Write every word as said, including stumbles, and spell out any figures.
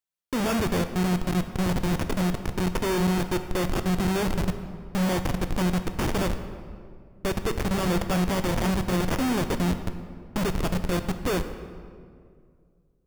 wonderful